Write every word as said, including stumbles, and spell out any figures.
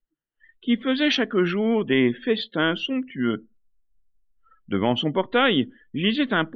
qui faisait chaque jour des festins somptueux. Devant son portail gisait un